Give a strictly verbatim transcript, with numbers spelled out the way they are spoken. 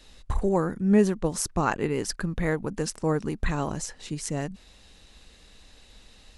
poor, miserable spot it is compared with this lordly palace," she said.